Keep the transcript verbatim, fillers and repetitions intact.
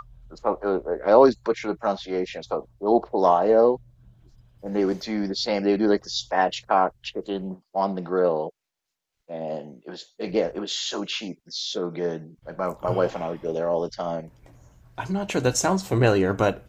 So uh, I always butcher the pronunciation. It's called Il Palaio, and they would do the same. They would do like the spatchcock chicken on the grill, and it was again, it was so cheap, it's so good. Like my my wife and I would go there all the time. I'm not sure. That sounds familiar, but